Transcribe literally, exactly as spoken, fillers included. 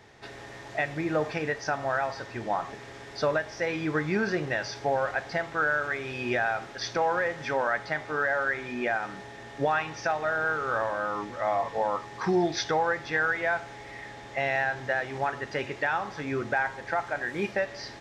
and relocate it somewhere else if you wanted. So let's say you were using this for a temporary uh, storage or a temporary um, wine cellar or, uh, or cool storage area, and uh, you wanted to take it down, so you would back the truck underneath it,